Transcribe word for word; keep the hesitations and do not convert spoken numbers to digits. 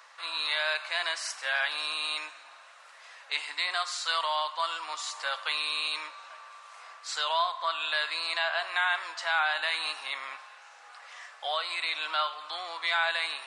إياك نستعين اهدنا الصراط المستقيم صراط الذين أنعمت عليهم غير المغضوب عليهم